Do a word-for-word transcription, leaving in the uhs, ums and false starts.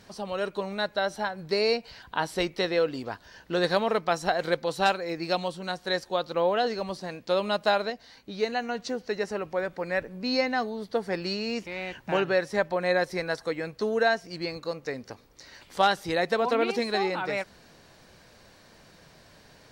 Vamos a moler con una taza de aceite de oliva. Lo dejamos repasar, reposar, eh, digamos, unas tres, cuatro horas, digamos, en toda una tarde. Y en la noche usted ya se lo puede poner bien a gusto, feliz, volverse a poner así en las coyunturas y bien contento. Fácil. Ahí te va a traer los ingredientes. A ver.